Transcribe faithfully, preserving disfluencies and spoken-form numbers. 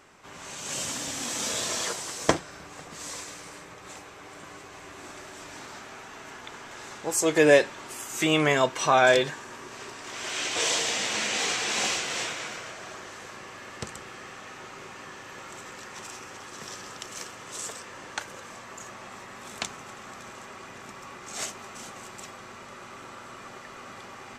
Let's look at that female pied.